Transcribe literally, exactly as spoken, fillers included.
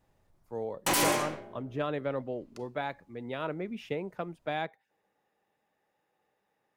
For John, I'm Johnny Venerable. We're back. Manana, maybe Shane comes back.